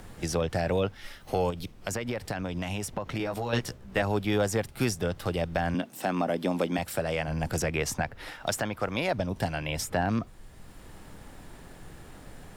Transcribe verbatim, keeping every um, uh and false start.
Zoltáról, hogy az egyértelmű, hogy nehéz paklia volt, de hogy ő azért küzdött, hogy ebben fennmaradjon, vagy megfeleljen ennek az egésznek. Aztán, amikor mélyebben utána néztem,